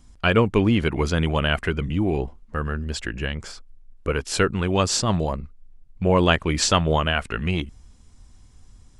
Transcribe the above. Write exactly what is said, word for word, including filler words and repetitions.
"I don't believe it was anyone after the mule," murmured Mister Jenks, "but it certainly was someone. More likely someone after me."